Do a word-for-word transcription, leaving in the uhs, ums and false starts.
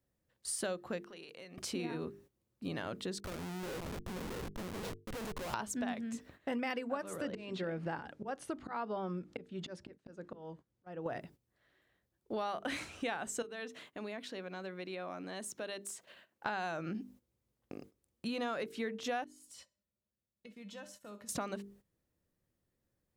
so quickly into, yeah. you know, just going the physical aspect. Mm-hmm. And Maddie, what's the danger of that? What's the problem if you just get physical right away? Well, yeah, so there's, and we actually have another video on this, but it's, um, you know, if you're just, if you're just focused on the